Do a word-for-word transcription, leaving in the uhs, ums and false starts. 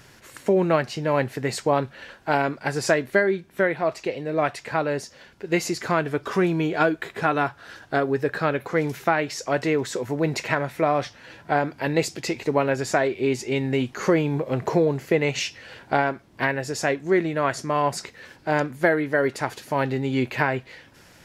four ninety-nine for this one. Um, as I say, very very hard to get in the lighter colours, but this is kind of a creamy oak colour uh, with a kind of cream face, ideal sort of a winter camouflage. Um, and this particular one, as I say, is in the cream and corn finish. Um, and as I say, really nice mask. Um, very very tough to find in the U K.